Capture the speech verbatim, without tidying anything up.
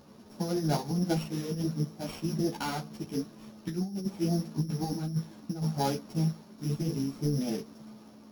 voller wunderschönen und verschiedenartigen Blumen sind und wo man noch heute diese Wiese mäht.